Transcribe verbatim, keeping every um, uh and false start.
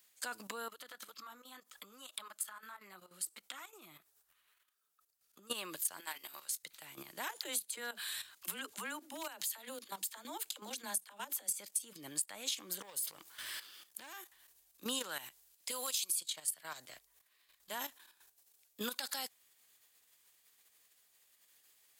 как бы вот этот вот момент неэмоционального воспитания, неэмоционального воспитания, да, то есть в, лю- в любой абсолютно обстановке можно оставаться ассертивным, настоящим взрослым, да, милая, ты очень сейчас рада, да, но такая